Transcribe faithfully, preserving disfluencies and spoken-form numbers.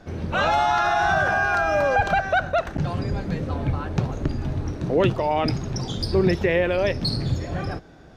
จองนี่มันเป็นสองบาทก่อนโอ้ยก่อนรุ่นในเจเลย